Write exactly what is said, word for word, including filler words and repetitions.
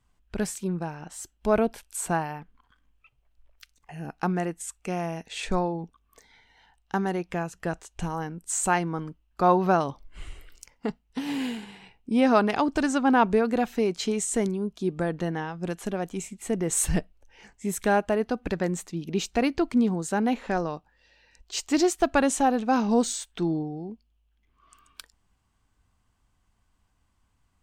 prosím vás, porotce americké show America's Got Talent Simon Cowell. Jeho neautorizovaná biografie Chase Newkey Burdena v roce dva tisíce deset získala tady to prvenství, když tady tu knihu zanechalo čtyři sta padesát dva hostů